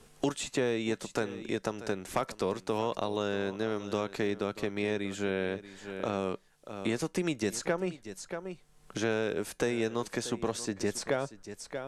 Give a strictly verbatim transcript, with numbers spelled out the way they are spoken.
Určite je, to ten, je tam ten faktor toho, ale neviem do akej, do akej miery, že uh, je to tými deckami? Že v tej jednotke sú proste decka?